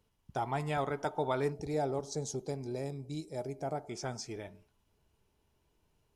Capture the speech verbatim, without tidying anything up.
Tamaina horretako balentria lortzen zuten lehen bi herritarrak izan ziren.